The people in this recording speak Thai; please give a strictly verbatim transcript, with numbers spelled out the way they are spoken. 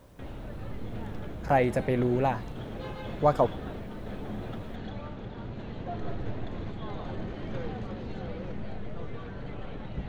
ใครจะไปรู้ล่ะว่าเขา